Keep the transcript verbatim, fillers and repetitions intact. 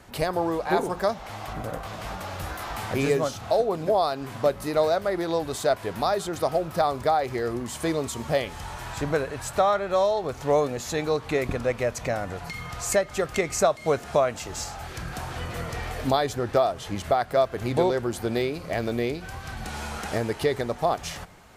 Cameroon, Africa. He is oh and one, but, you know, that may be a little deceptive. Miser's the hometown guy here who's feeling some pain. See, but it started all with throwing a single kick and that gets countered. Set your kicks up with punches. Meisner does. He's back up and he Boop. delivers the knee and the knee and the kick and the punch.